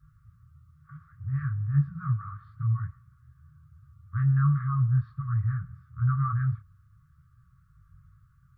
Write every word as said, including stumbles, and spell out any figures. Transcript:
Man, this is a rough story. I know how this story ends. I know how it ends.